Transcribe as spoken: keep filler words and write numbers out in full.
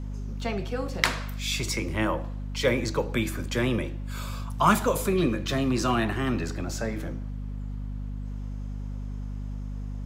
Jamie killed him. Shitting hell. He's got beef with Jamie. I've got a feeling that Jamie's iron hand is going to save him.